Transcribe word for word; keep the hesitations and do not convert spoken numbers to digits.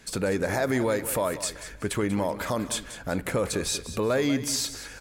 Today, the heavyweight fight between Mark Hunt and Curtis Blaydes.